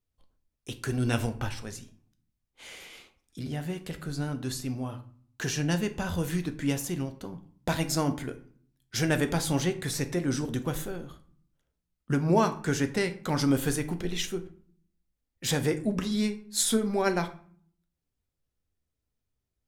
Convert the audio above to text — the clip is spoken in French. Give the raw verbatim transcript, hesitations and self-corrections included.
et que nous n'avons pas choisi. Il y avait quelques-uns de ces mois que je n'avais pas revus depuis assez longtemps. Par exemple, je n'avais pas songé que c'était le jour du coiffeur, le mois que j'étais quand je me faisais couper les cheveux. J'avais oublié ce mois-là.